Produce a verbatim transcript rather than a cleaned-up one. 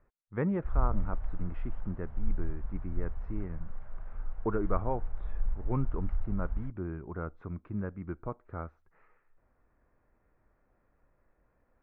Wenn ihr Fragen habt zu den Geschichten der Bibel, die wir hier erzählen, oder überhaupt rund ums Thema Bibel oder zum Kinderbibel-Podcast,